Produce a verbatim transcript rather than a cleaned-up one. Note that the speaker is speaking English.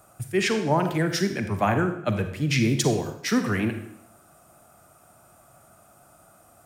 official lawn care treatment provider of the P G A Tour. TruGreen.